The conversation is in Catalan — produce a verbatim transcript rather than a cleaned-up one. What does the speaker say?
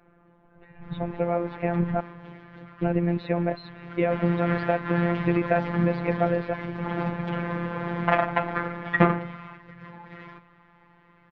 Són treballs que han fa una dimensió més i alguns han estat d'una utilitat més que palesa.